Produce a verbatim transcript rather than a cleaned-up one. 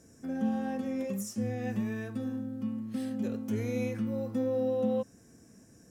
Від себе до тихого